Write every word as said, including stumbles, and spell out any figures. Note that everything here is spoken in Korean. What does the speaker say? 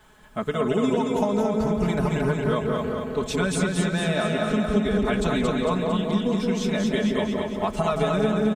아, 그리고 로니 워커는 브루클린 합류를 했고요. 또 지난 시즌에 아주 큰 폭의 발전이 일어났던 일본 출신 엔비에이 리거 와타나베는